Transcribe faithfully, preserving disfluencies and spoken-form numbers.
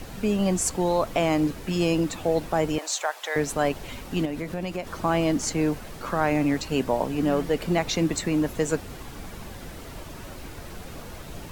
being in school and being told by the instructors, like, you know, you're going to get clients who cry on your table, you know, the connection between the physical